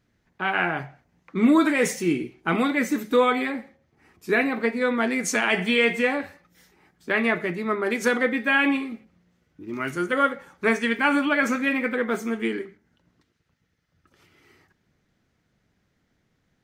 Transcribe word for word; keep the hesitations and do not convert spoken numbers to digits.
А мудрости, о мудрости в Торе всегда необходимо молиться о детях, всегда необходимо молиться о пропитании, молиться о здоровье. У нас девятнадцать благословений, которые постановили.